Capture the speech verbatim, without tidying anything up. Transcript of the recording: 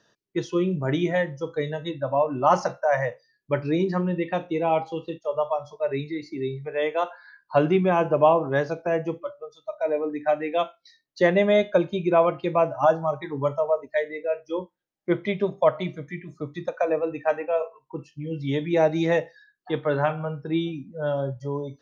कि स्विंग बड़ी है जो कहीं ना कहीं दबाव ला सकता है, बट रेंज हमने देखा तेरह आठ सौ से चौदह पाँच सौ का रेंज है, इसी रेंज में रहेगा। हल्दी में आज दबाव रह सकता है जो पचपन सौ तक का लेवल दिखा देगा। चने में कल की गिरावट के बाद आज मार्केट उभरता हुआ दिखाई देगा जो पचास टू चालीस, पचास टू पचास तक का लेवल दिखा देगा। कुछ न्यूज ये भी आ रही है कि प्रधानमंत्री जो एक